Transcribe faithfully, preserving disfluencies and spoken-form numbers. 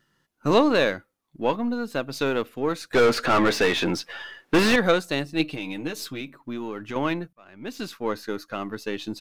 Hello there. Welcome to this episode of Force Ghost Conversations. This is your host, Anthony King, and this week we were joined by Missus Force Ghost Conversations